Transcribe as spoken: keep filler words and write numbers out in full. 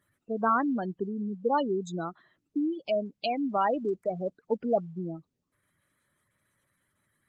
ਪ੍ਰਧਾਨ ਮੰਤਰੀ ਮੁਦਰਾ ਯੋਜਨਾ ਪੀ ਐਮ ਐਮ ਵਾਈ ਦੇ ਤਹਿਤ ਉਪਲਬਧੀਆਂ।